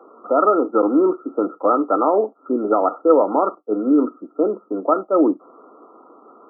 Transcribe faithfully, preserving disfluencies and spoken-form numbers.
Serra des del mil sis-cents quaranta-nou fins a la seva mort en mil sis-cents cinquanta-vuit.